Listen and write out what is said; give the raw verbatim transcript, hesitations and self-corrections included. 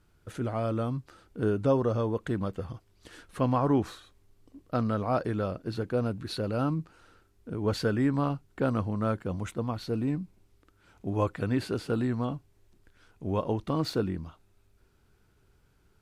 في العالم دورها وقيمتها. فمعروف أن العائلة إذا كانت بسلام وسليمة كان هناك مجتمع سليم وكنيسة سليمة وأوطان سليمة.